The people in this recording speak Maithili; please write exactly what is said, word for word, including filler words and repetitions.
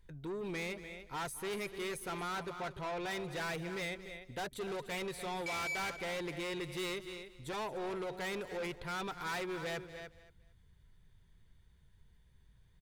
दू में आसेह के समाद पठौलनि जाहिमे डच लोकनि सँ वादा कयल गेल जे जँ ओ लोकनि ओहिठाम आबि